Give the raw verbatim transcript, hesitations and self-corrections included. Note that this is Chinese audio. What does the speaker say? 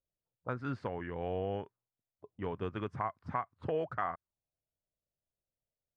但是手游有的这个插插抽卡